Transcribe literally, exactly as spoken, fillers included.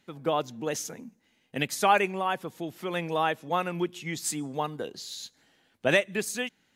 of God's blessing, an exciting life, a fulfilling life, one in which you see wonders. But that decision